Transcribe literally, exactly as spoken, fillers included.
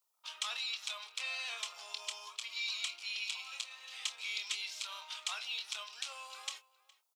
I need some L O V E. Give me some, I need some love.